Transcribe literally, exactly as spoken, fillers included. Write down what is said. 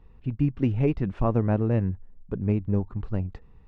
He deeply hated Father Madeleine, but made no complaint.